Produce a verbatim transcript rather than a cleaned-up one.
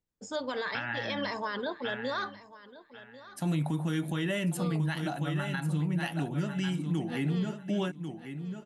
xương còn lại ấy, thì em lại À, hòa nước một lần nữa. xong mình khuấy khuấy khuấy lên, xong mình lại đợi nó nán nán xuống, mình lại đổ nước đi, đổ cái nước cua